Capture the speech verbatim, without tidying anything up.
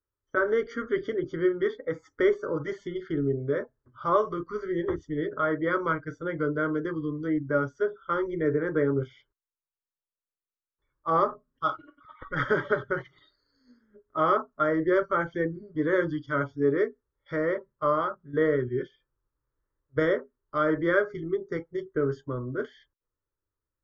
Stanley Kubrick'in iki bin bir A Space Odyssey filminde HAL dokuz binin isminin I B M markasına göndermede bulunduğu iddiası hangi nedene dayanır? A. A. A. I B M harflerinin birer önceki harfleri H, A, L'dir. B. I B M filmin teknik danışmanıdır.